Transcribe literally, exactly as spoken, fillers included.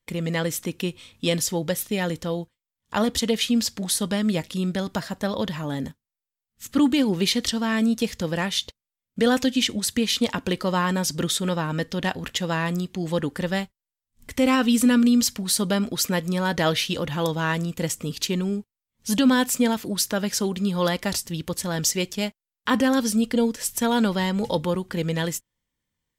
kriminalistiky jen svou bestialitou, ale především způsobem, jakým byl pachatel odhalen. V průběhu vyšetřování těchto vražd byla totiž úspěšně aplikována Zbrusunová metoda určování původu krve, která významným způsobem usnadnila další odhalování trestných činů, zdomácněla v ústavech soudního lékařství po celém světě a dala vzniknout zcela novému oboru kriminalistiky.